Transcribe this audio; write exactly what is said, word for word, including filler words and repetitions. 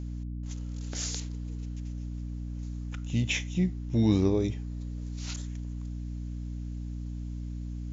птички бузовой